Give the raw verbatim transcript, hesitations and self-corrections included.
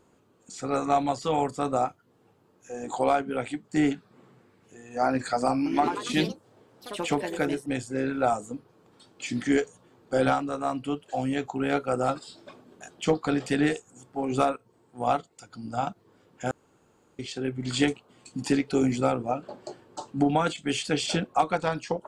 sıralaması ortada. E, kolay bir rakip değil. E, yani kazanmak için çok, çok dikkat etmeleri lazım. Çünkü Belhanda'dan tut Onyekuru'ya kadar çok kaliteli futbolcular var takımda. Her geçirebilecek nitelikte oyuncular var. Bu maç Beşiktaş için hakikaten çok